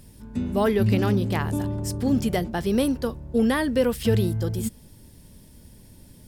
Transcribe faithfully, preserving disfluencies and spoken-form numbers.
Voglio che in ogni casa spunti dal pavimento un albero fiorito di